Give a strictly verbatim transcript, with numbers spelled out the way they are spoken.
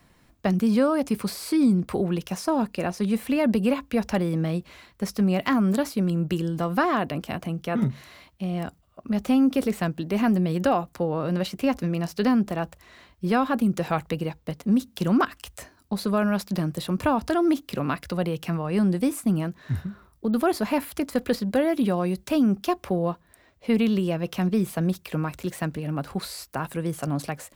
Men det gör ju att vi får syn på olika saker. Alltså ju fler begrepp jag tar i mig, desto mer ändras ju min bild av världen, kan jag tänka. Mm. Att, eh, om jag tänker till exempel, det hände mig idag på universitetet med mina studenter, att jag hade inte hört begreppet mikromakt. Och så var det några studenter som pratade om mikromakt och vad det kan vara i undervisningen. Mm. Och då var det så häftigt, för plötsligt började jag ju tänka på hur elever kan visa mikromakt, till exempel genom att hosta för att visa någon slags